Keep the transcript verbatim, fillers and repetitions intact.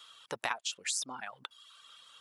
The bachelor smiled.